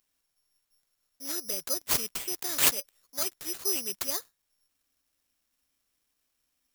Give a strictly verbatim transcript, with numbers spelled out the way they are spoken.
মোৰ বেগত চিঠি এটা আছে। মই কি কৰিম এতিয়া?